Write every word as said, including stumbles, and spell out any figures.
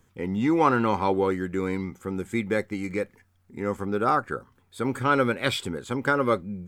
And you want to know how well you're doing from the feedback that you get, you know, from the doctor. Some kind of an estimate, some kind of a